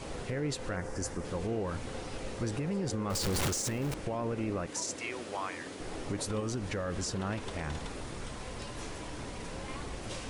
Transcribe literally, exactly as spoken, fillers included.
Harry's practice with the oar was giving his muscles the same quality like steel wire, which those of Jarvis and I had.